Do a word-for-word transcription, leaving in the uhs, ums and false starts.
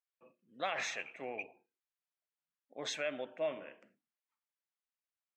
naše tu u svemu tome.